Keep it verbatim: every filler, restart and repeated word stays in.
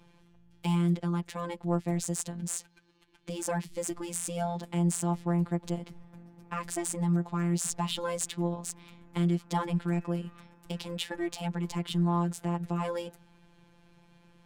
and electronic warfare systems. These are physically sealed and software encrypted. Accessing them requires specialized tools, and if done incorrectly, it can trigger tamper detection logs that violate